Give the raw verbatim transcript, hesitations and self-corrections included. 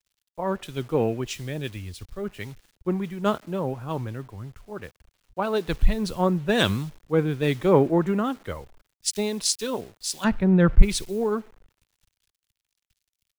far to the goal which humanity is approaching when we do not know how men are going toward it, while it depends on them whether they go or do not go, stand still, slacken their pace, or